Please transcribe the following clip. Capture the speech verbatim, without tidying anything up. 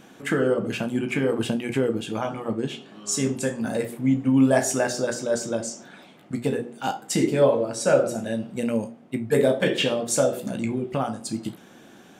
throw rubbish and you do throw rubbish and you throw rubbish, you have no rubbish. Same thing now, if we do less, less, less, less, less, we could uh, take care of ourselves, and then, you know, the bigger picture of self now, the whole planet, we could